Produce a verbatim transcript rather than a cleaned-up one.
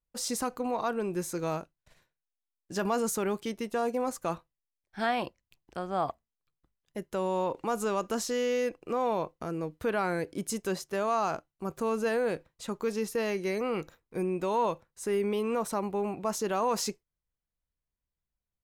施策もあるんですが、じゃあまずそれを聞いていただけますか。はい、どうぞ。えっとまず私のあのプランいちとしては、まあ、当然食事制限、運動、睡眠のさんぼん柱をしっ